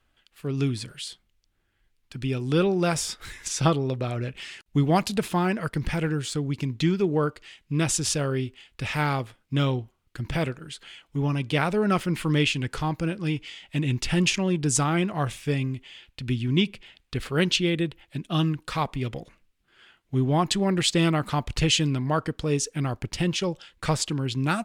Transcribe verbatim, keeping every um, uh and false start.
for losers. To be a little less subtle about it, we want to define our competitors so we can do the work necessary to have no competitors. We want to gather enough information to competently and intentionally design our thing to be unique, differentiated, and uncopyable. We want to understand our competition, the marketplace, and our potential customers, not